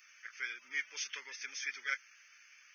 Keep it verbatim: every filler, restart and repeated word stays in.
Dakle, mi posle toga ostavimo svi drugačiji.